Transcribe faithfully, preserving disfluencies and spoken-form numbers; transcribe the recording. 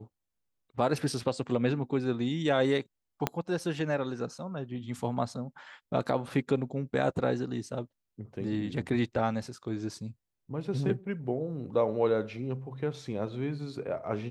várias pessoas passam pela mesma coisa ali, e aí, é, por conta dessa generalização, né, de, de informação, eu acabo ficando com um pé atrás ali, sabe? De, de Entendi. acreditar nessessas coisas assim. Mas é Uhum. sempre bom dar uma olhadinha, porque assim, às vezes é, a